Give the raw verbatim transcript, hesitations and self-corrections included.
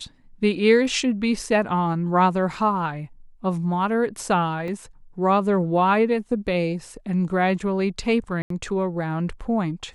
The ears should be set on rather high, of moderate size, rather wide at the base and gradually tapering to a round point.